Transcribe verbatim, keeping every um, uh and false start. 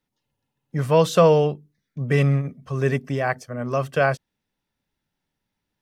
You've also been politically active, and I'd love to ask